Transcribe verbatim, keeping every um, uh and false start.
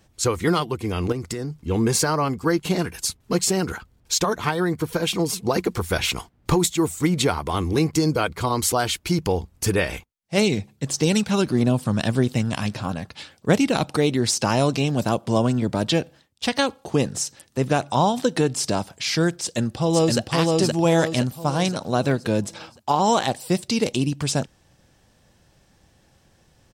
So if you're not looking on LinkedIn, you'll miss out on great candidates like Sandra. Start hiring professionals like a professional. Post your free job on linkedin dot com slash people today. Hey, it's Danny Pellegrino from Everything Iconic. Ready to upgrade your style game without blowing your budget? Check out Quince. They've got all the good stuff, shirts and polos, and polos activewear, and, and fine leather goods, all at fifty to eighty percent.